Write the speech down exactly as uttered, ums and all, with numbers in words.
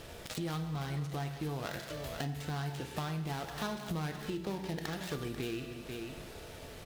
young minds like yours, and try to find out how smart people can actually be.